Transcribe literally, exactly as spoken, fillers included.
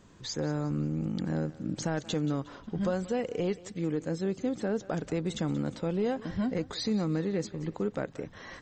საარჩევნო უბანზე ერთ ბიულეტენზე ვიქნებით, სადაც პარტიების ჩამონათვალია ექვსი ნომერი რესპუბლიკური პარტია.